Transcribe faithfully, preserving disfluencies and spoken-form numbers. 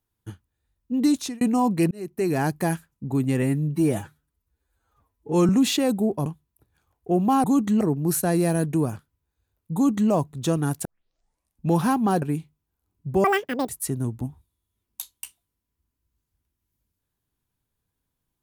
Ndị chịrị n'oge na-eteghị aka gụnyere ndị a: Olusegun Obasanjo, Umar Goodluck Musa Yar'Adua, Goodluck Jonathan, Muhammadu Buhari, Bola Ahmed Tinubu.